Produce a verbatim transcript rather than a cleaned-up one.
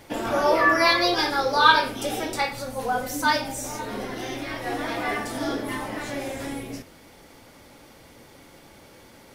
Programming and a lot of different types of websites.